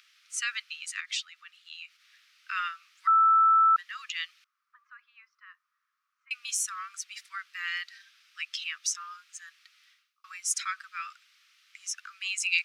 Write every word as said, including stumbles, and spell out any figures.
seventies, actually, when he um, worked with Minogen. And so he used to sing me songs before bed, like camp songs, and always talk about these amazing